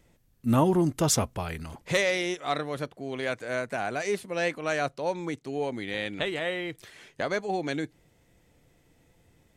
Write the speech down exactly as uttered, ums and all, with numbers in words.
Naurun tasapaino. Hei arvoisat kuulijat, täällä Ismo Leikola ja Tommi Tuominen. Hei hei. Ja me puhumme nyt